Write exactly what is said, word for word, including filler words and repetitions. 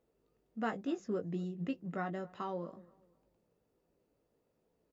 But this would be Big Brother power.